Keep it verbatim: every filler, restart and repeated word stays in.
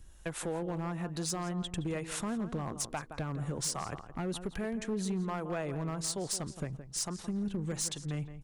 Therefore, when I had designed to be a final glance back down the hillside, I was preparing to resume my way when I saw something, something that arrested me.